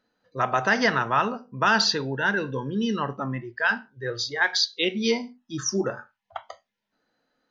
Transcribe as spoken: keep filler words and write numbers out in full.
La batalla naval va assegurar el domini nord-americà dels llacs Erie i Fura.